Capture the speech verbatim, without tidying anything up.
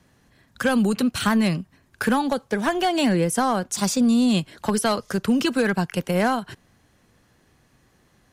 그런 모든 반응, 그런 것들 환경에 의해서 자신이 거기서 그 동기부여를 받게 돼요.